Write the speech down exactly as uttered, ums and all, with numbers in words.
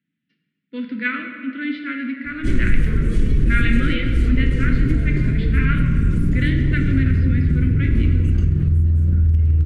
Portugal entrou em estado de calamidade. Na Alemanha, onde a taxa de infecção está alta, grandes aglomerações foram proibidas.